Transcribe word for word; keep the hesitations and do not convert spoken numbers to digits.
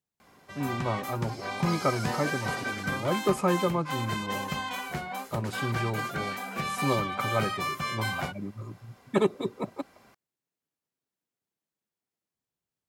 うん、まあ、あのコミカルに書いてますけれども、割と埼玉人のあの心情をこう素直に書かれてるのがあります。